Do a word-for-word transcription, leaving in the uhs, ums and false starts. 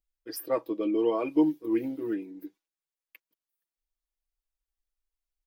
Estratto dal loro album "Ring Ring".